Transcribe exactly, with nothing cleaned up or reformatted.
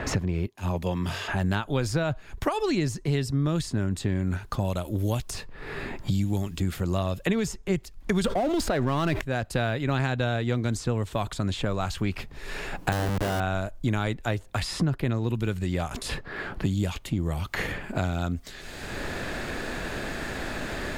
seventy-eight album, and that was uh, probably his, his most known tune, called uh, What You Won't Do for Love. And it was it it was almost ironic that uh, you know I had uh, Young Gun Silver Fox on the show last week, and uh, you know I, I I snuck in a little bit of the yacht, the yachty rock. Um,